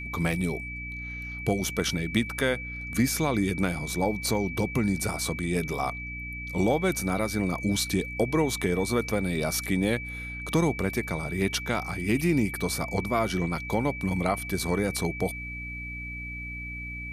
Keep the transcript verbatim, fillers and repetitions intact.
kmeňu. Po úspešnej bitke vyslali jedného z lovcov doplniť zásoby jedla. Lovec narazil na ústie obrovskej rozvetvenej jaskyne, ktorou pretekala riečka a jediný, kto sa odvážil na konopnom rafte s horiacou pochou,